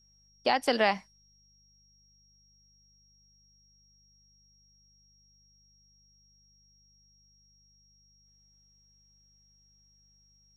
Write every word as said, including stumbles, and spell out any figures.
क्या चल रहा है?